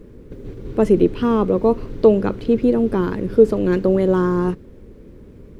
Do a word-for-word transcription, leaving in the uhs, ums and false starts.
ประสิทธิภาพแล้วก็ตรงกับที่พี่ต้องการคือส่งงานตรงเวลา